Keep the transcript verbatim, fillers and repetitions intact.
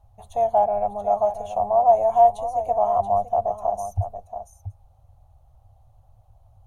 تاریخچه قرار ملاقات شما و یا هر چیزی که با هم مرتبط است.